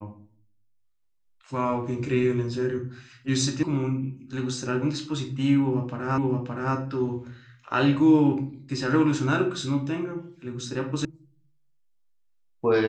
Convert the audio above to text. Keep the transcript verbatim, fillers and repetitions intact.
Wow, qué increíble, en serio. ¿Y usted tiene como un, le gustaría algún dispositivo, aparato, aparato, algo que sea revolucionario que usted no tenga, que le gustaría poseer?